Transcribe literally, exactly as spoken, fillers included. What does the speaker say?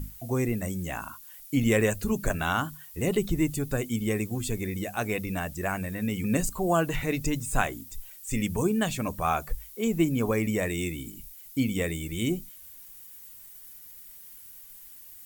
mĩrongo ĩrĩ na inya. Iria rĩa Turkana rĩandĩkithĩtio ta iria rĩgucagĩrĩria agendi na njĩra nene nĩ UNESCO World Heritage Site. Siliboi National Park ĩ thĩinĩ wa iria rĩrĩ. Iria rĩrĩ